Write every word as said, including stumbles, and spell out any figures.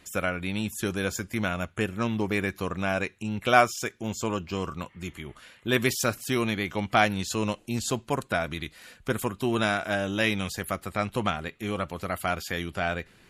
Sarà l'inizio della settimana per non dover tornare in classe un solo giorno di più. Le vessazioni dei compagni sono insopportabili. Per fortuna eh, lei non si è fatta tanto male e ora potrà farsi aiutare